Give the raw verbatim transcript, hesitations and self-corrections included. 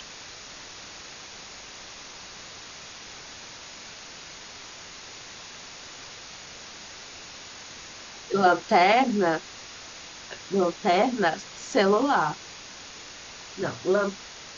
Lanterna, lanterna, celular. Não,